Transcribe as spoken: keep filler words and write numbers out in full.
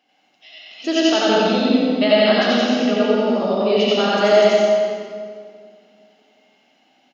Diese Strategien werden anschließend wiederum vom Europäischen Rat selbst